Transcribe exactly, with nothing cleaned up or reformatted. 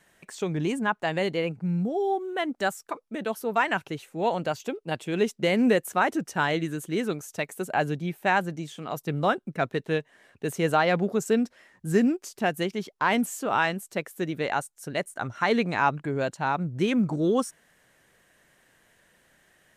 schon gelesen habt, dann werdet ihr denken, Moment, das kommt mir doch so weihnachtlich vor. Und das stimmt natürlich, denn der zweite Teil dieses Lesungstextes, also die Verse, die schon aus dem neunten Kapitel des Jesaja-Buches sind, sind tatsächlich eins zu eins Texte, die wir erst zuletzt am Heiligen Abend gehört haben, dem großen